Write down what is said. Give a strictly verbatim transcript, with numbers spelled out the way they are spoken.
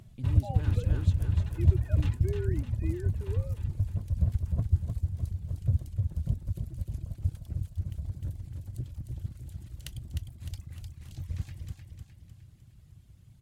in these mouse, mouse, mouse. It's very clear to us.